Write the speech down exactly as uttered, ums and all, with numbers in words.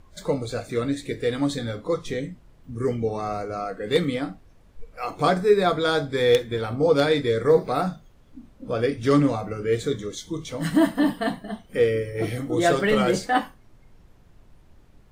Las conversaciones que tenemos en el coche rumbo a la academia, aparte de hablar de, de la moda y de ropa, ¿vale? Yo no hablo de eso, yo escucho. Eh, vosotras,